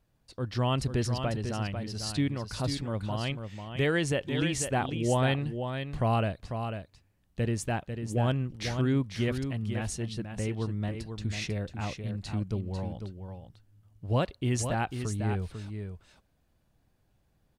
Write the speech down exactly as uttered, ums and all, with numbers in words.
or drawn to or business drawn by to design, who's a student or customer of mine, of mine, there is at there least, is at that, least one that one product, product that is that, that is one, that true one gift true and gift message and that they were meant, they were to, meant share to out share into, out the, into world. the world. What is, what that, is for that for you?